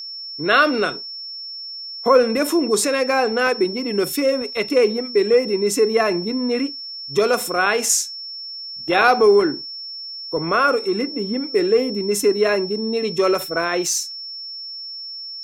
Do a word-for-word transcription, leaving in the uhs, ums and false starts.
namnal hol ndefungu Sénégal naaɓe njiɗi no feewi ete yimɓe leydi Nigeria ginniri jollof rice jaabawol ko maaro e liɗɗi yimɓe leydi Nigeria ginniri jollof rice